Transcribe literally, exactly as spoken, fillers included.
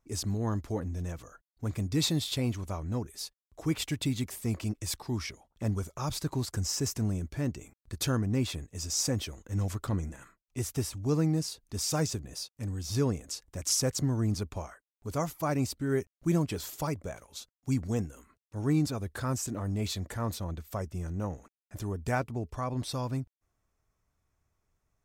is more important than ever. When conditions change without notice, quick strategic thinking is crucial. And with obstacles consistently impending, determination is essential in overcoming them. It's this willingness, decisiveness, and resilience that sets Marines apart. With our fighting spirit, we don't just fight battles, we win them. Marines are the constant our nation counts on to fight the unknown. And through adaptable problem solving,